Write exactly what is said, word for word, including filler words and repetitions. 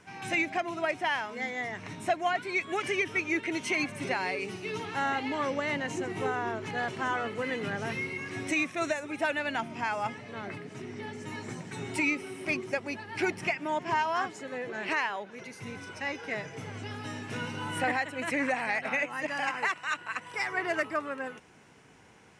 So you've come all the way down? Yeah, yeah, yeah. So why do you, what do you think you can achieve today? Uh, more awareness of uh, the power of women, really. Do you feel that we don't have enough power? No. Do you think that we could get more power? Absolutely. How? We just need to take it. So how do we do that? I don't know. I don't know. Get rid of the government.